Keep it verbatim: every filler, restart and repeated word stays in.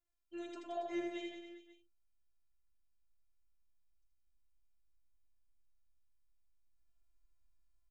Muito bom, Vivi.